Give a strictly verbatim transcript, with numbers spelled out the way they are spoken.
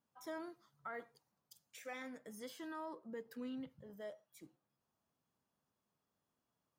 Autumn are transitional between the two.